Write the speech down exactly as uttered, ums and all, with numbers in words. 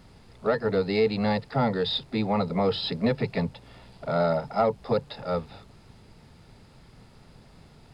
record of the eighty-ninth Congress be one of the most significant uh, output of